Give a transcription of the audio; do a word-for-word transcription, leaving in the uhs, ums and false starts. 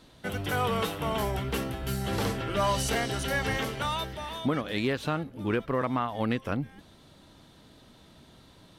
Bueno, egia esan, gure programa honetan,